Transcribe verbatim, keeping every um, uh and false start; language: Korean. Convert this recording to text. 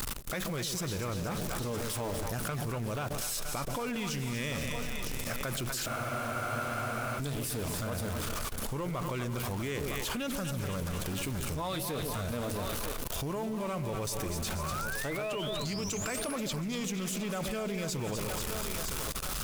깔끔하게 씻어 내려간다? 그렇죠. 약간 그런 거라 막걸리 중에 약간 좀 네, 있어요. 네. 맞아요. 그런 막걸리인데 거기에 천연탄산 들어가 있는 것들이 좀 있죠. 어, 있어요. 있어요. 네, 맞아요. 그런 거랑 먹었을 때 괜찮아. 제가 좀 입을 좀 깔끔하게 정리해주는 술이랑 페어링해서 먹었을 때